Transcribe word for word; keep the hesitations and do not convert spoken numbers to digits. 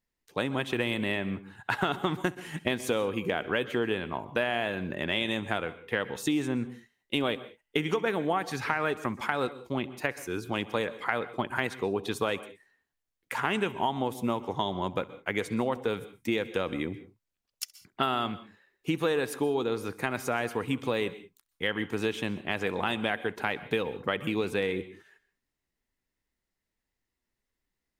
play much at A and M. Um, and so he got redshirted and all that, and, and A and M had a terrible season. Anyway, if you go back and watch his highlight from Pilot Point, Texas, when he played at Pilot Point High School, which is like kind of almost in Oklahoma, but I guess north of D F W. Um, he played at a school that was the kind of size where he played every position as a linebacker type build, right? He was a